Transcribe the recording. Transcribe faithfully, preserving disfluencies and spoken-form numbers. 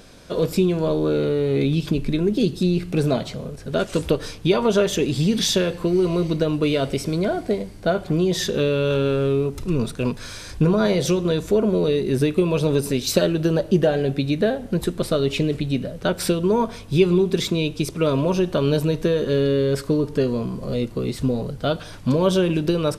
Оцінювали їхні керівники, які їх призначили. Це, так? Тобто я вважаю, що гірше, коли ми будемо боятись міняти, так, ніж, е, ну, скажімо, немає жодної формули, за якою можна визначити, чи ця людина ідеально підійде на цю посаду, чи не підійде. Так? Все одно є внутрішні якісь проблеми. Можуть там не знайти е, з колективом якоїсь мови. Так? Може людина